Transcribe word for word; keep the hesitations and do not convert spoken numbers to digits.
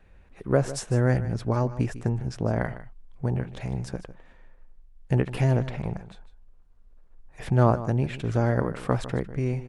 It rests therein as wild beast in his lair. Wind attains it, and it can attain it. If not, then each desire would frustrate be.